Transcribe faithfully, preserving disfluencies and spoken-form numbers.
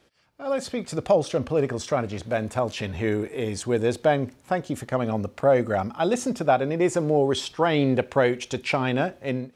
Uh, let's speak to the pollster and political strategist Ben Telchin, who is with us. Ben, thank you for coming on the programme. I listened to that, and it is a more restrained approach to China in